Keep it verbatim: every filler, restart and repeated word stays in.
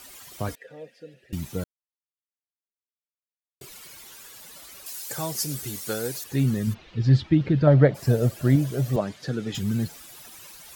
by Carlton P. Bird. Carlton P. Bird. Demon is a speaker director of Breathe of Life Television Ministry.